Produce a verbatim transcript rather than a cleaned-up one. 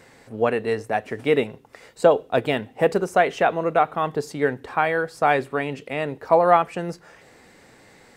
what it is that you're getting. So again, head to the site shapmoto dot com to see your entire size range and color options.